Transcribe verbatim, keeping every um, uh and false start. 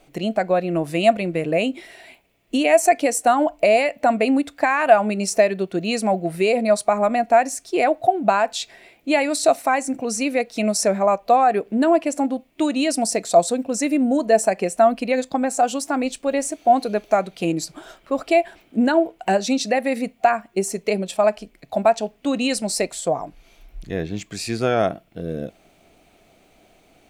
trinta agora em novembro, em Belém. E essa questão é também muito cara ao Ministério do Turismo, ao governo e aos parlamentares, que é o combate. E aí o senhor faz, inclusive, aqui no seu relatório, não a questão do turismo sexual, o senhor, inclusive, muda essa questão. Eu queria começar justamente por esse ponto, deputado Kennison, porque não, a gente deve evitar esse termo de falar que combate ao turismo sexual. É, a gente precisa é,